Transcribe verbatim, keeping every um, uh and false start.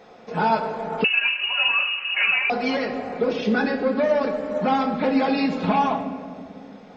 دشمن بزرگ و امپریالیست ها